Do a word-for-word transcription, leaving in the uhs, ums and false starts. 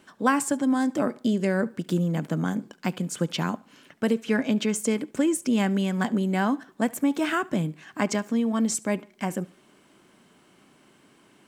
last of the month or either beginning of the month. I can switch out. But if you're interested, please D M me and let me know. Let's make it happen. I definitely want to spread as a